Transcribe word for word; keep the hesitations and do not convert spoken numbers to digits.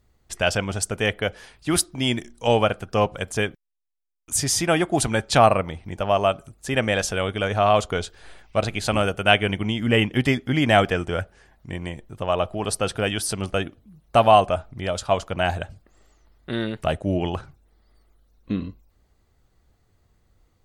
sitä semmoisesta, tiedätkö, just niin over the top, että se, siis siinä on joku semmoinen charmi, niin tavallaan siinä mielessä ne on kyllä ihan hauska, jos varsinkin sanoit, että tämäkin on niin yli, yli, ylinäyteltyä, niin, niin tavallaan kuulostaisi kyllä just semmoiselta tavalta, mitä olisi hauska nähdä mm. tai kuulla. Mm.